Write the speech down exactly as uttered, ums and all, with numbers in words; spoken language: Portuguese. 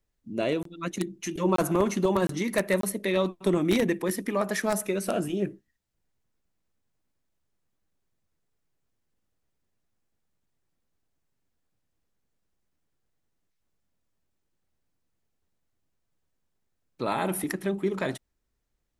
Daí eu vou lá, te, te dou umas mãos, te dou umas dicas até você pegar autonomia, depois você pilota a churrasqueira sozinho. Claro, fica tranquilo, cara.